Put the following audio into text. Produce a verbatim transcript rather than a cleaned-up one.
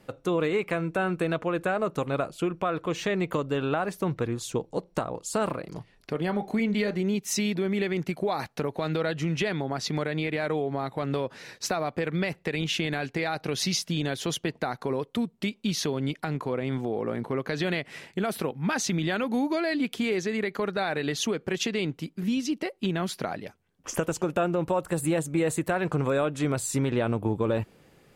Attore e cantante napoletano tornerà sul palcoscenico dell'Ariston per il suo ottavo Sanremo. Torniamo quindi ad inizi duemilaventiquattro, quando raggiungemmo Massimo Ranieri a Roma, quando stava per mettere in scena al Teatro Sistina il suo spettacolo Tutti i sogni ancora in volo. In quell'occasione il nostro Massimiliano Google gli chiese di ricordare le sue precedenti visite in Australia. State ascoltando un podcast di S B S Italian, con voi oggi Massimiliano Google.